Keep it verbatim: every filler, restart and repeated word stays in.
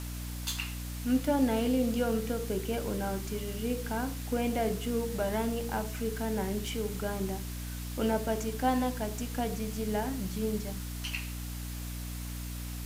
Mto Naili ndio mto pekee unaotiririka kwenda juu barani Afrika na nchi Uganda. Unapatikana katika jiji la Jinja.